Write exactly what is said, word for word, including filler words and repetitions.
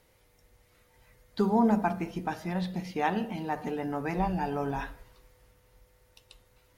Tuvo una participación especial en la telenovela La Lola.